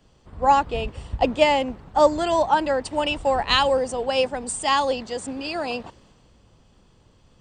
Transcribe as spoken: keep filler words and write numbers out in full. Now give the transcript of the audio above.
rocking. Again, a little under twenty-four hours away from Sally, just nearing